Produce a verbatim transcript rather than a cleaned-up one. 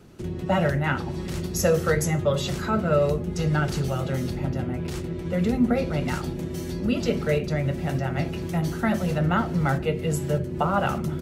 better now. So for example, Chicago did not do well during the pandemic. They're doing great right now. We did great during the pandemic, and currently the mountain market is the bottom